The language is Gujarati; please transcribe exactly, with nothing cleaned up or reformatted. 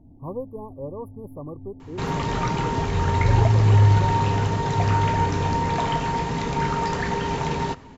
હવે ત્યાં એરોસને સમર્પિત એક